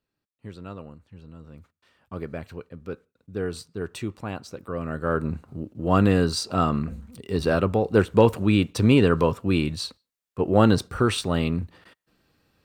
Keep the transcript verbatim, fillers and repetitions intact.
Here's another one. Here's another thing. I'll get back to it, but there's there are two plants that grow in our garden. One is um, is edible. There's both weed. To me, they're both weeds, but one is purslane,